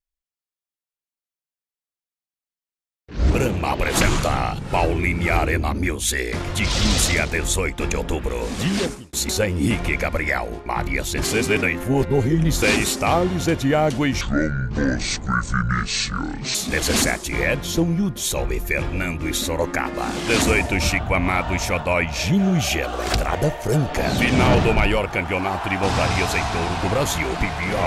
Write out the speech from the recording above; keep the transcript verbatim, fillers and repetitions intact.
Brahma apresenta Paulínia Arena Music, de quinze a dezoito de outubro. Dia quinze, Zé Henrique Gabriel, Maria Cecê Neifur, Norine seis, Thales e Thiago e João Bosco e Vinícius. dezessete, Edson Hudson e Fernando e Sorocaba. dezoito, Chico Amado e Xodó e Gino e Gelo. Entrada franca. Final do maior campeonato de voltarias em touro do Brasil. P B O